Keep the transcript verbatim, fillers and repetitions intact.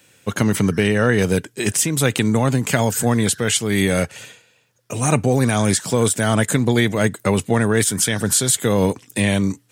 Well, coming from the Bay Area, that it seems like in Northern California, especially, uh, a lot of bowling alleys closed down. I couldn't believe I, I was born and raised in San Francisco, and